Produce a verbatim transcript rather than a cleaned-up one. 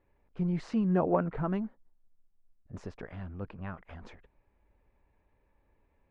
"Can you see no one coming?" And Sister Anne, looking out, answered,